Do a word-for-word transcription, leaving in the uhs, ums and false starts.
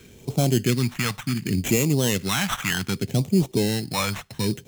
Co-founder Dylan Field tweeted in January of last year that the company's goal was, quote,